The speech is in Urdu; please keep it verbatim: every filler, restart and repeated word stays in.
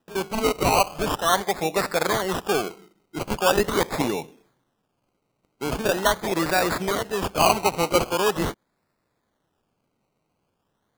ہوتی ہے کہ آپ جس کام کو فوکس کر رہے ہیں اس کو اس کی کوالٹی اچھی ہو. تو پھر اللہ کی رضا اس میں ہے کہ اس کام کو فوکس کرو جس